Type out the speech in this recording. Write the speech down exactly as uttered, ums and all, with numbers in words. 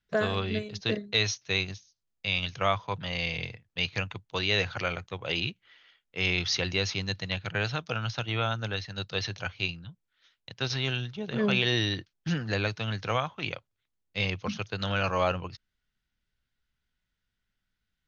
Estoy, estoy, totalmente. este, es- en el trabajo me, me dijeron que podía dejar la laptop ahí, eh, si al día siguiente tenía que regresar para no estar llevándole haciendo todo ese trajín, ¿no? Entonces yo, yo dejo ahí Mm, el, la laptop en el trabajo y ya. Eh, por suerte no me la robaron porque